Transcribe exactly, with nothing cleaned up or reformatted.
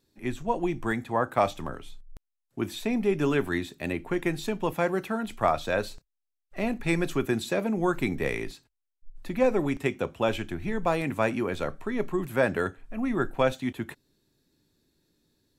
is what we bring to our customers. With same-day deliveries and a quick and simplified returns process, and payments within seven working days, together we take the pleasure to hereby invite you as our pre-approved vendor, and we request you to